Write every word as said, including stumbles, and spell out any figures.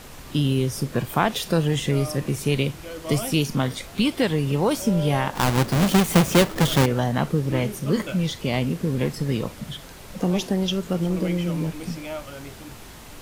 И Супер Фадж тоже еще есть в этой серии. То есть есть мальчик Питер и его семья, а вот у них есть соседка Шейла, она появляется в их книжке, а они появляются в ее книжке. Потому что они живут в одном доме.